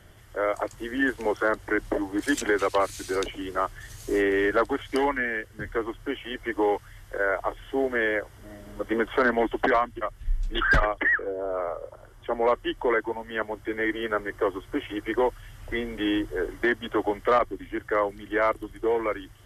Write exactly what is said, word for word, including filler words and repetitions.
eh, attivismo sempre più visibile da parte della Cina, e la questione nel caso specifico eh, assume una dimensione molto più ampia di eh, diciamo la piccola economia montenegrina nel caso specifico, quindi eh, il debito contratto di circa un miliardo di dollari